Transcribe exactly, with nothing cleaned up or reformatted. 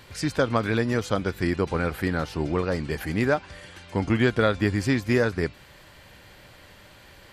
Taxistas madrileños han decidido poner fin a su huelga indefinida. Concluye tras dieciséis días de